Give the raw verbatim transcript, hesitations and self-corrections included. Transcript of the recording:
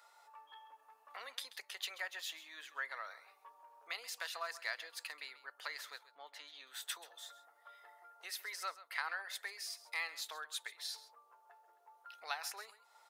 Only keep the kitchen gadgets you use regularly. Many specialized gadgets can be replaced with multi-use tools. This frees up counter space and storage space. Lastly,